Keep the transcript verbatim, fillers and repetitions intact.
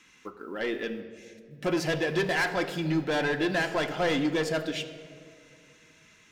worker, right? And put his head down, didn't act like he knew better, didn't act like, hey, you guys have to sh